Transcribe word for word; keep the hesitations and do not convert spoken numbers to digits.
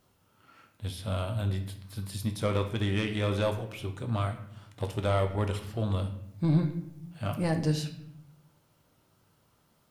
Dus uh, en die, het is niet zo dat we die regio zelf opzoeken, maar dat we daar worden gevonden. Mm-hmm. Ja. ja, dus